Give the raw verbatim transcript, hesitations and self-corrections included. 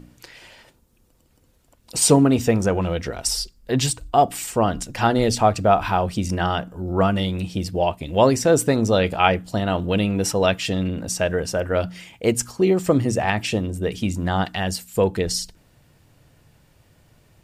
So many things I want to address. Just up front, Kanye has talked about how he's not running, he's walking. While he says things like, I plan on winning this election, et cetera, et cetera, it's clear from his actions that he's not as focused